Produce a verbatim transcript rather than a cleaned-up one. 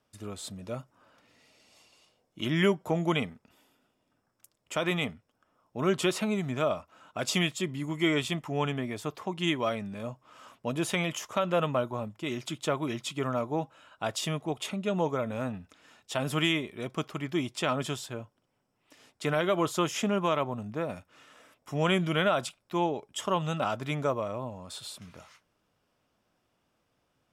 들었습니다. 일육공구 님, 차디님, 오늘 제 생일입니다. 아침 일찍 미국에 계신 부모님에게서 톡이 와 있네요. 먼저 생일 축하한다는 말과 함께 일찍 자고 일찍 일어나고 아침은 꼭 챙겨 먹으라는 잔소리 레퍼토리도 잊지 않으셨어요. 제 나이가 벌써 쉰을 바라보는데 부모님 눈에는 아직도 철없는 아들인가 봐요. 썼습니다.